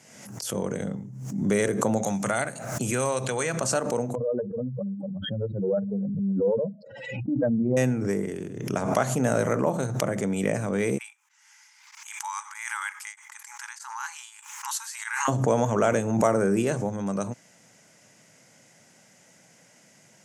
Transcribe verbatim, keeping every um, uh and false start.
sobre ver cómo comprar. Yo te voy a pasar por un correo electrónico con información de ese lugar que vende el oro y también de la página de relojes para que mires a ver y puedas ver a ver qué, qué te interesa más. Y no sé si nos podemos hablar en un par de días. Vos me mandas un